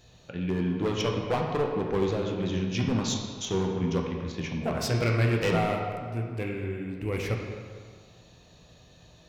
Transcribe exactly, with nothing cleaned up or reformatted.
Il, il DualShock quattro lo puoi usare su PlayStation cinque, ma solo con i giochi PlayStation quattro. No, è sempre meglio tra, del, del DualShock